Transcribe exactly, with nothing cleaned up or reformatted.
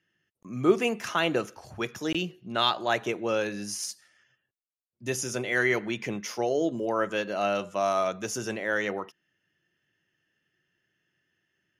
moving kind of quickly, not like it was, this is an area we control, more of it of, uh, this is an area where